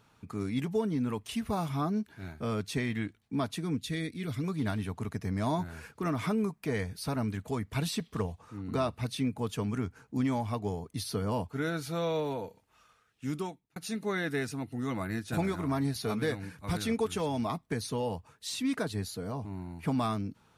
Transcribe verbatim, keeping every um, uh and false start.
그 일본인으로 기화한 네. 어 제일 막 지금 제일 한국인 아니죠. 그렇게 되면 네. 그러나 한국계 사람들이 거의 팔십 퍼센트가 음. 파친코 점을 운영하고 있어요. 그래서 유독 파친코에 대해서만 공격을 많이 했잖아요. 공격을 많이 했어요. 그런데 파친코점 앞에서 시위까지 했어요. 음. 혐한